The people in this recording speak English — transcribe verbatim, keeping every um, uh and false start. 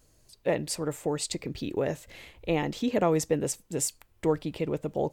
and sort of forced to compete with. And he had always been this this dorky kid with a bowl